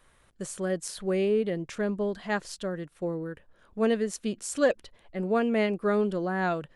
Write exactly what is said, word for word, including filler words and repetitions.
The sled swayed and trembled, half started forward. One of his feet slipped, and one man groaned aloud.